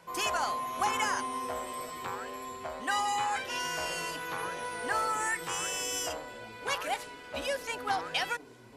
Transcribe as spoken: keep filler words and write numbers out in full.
Tebow, wait up! Norky! Norky! Wicket, do you think we'll ever...